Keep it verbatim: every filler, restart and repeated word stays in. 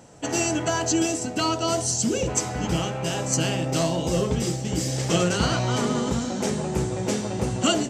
Everything about you is so doggone sweet. You got that sand all over your feet. But uh-uh, honey,